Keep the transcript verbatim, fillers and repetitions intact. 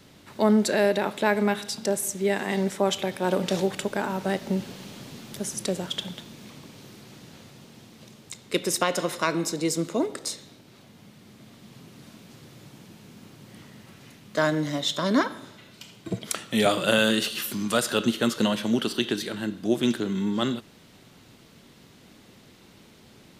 Und äh, da auch klar gemacht, dass wir einen Vorschlag gerade unter Hochdruck erarbeiten. Das ist der Sachstand. Gibt es weitere Fragen zu diesem Punkt? Dann Herr Steiner. Ja, äh, ich weiß gerade nicht ganz genau. Ich vermute, es richtet sich an Herrn Bowinkel-Mann.